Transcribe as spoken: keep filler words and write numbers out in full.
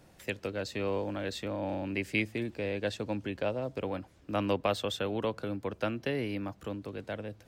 Cierto que ha sido una agresión difícil, que, que ha sido complicada, pero bueno, dando pasos seguros, que es lo importante, y más pronto que tarde.